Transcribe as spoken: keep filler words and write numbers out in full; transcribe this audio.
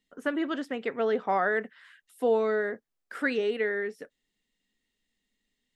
Some people just make it really hard for creators